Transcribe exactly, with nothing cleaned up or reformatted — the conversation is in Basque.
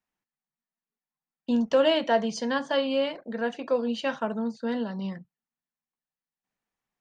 Pintore eta diseinatzaile grafiko gisa jardun zuen lanean.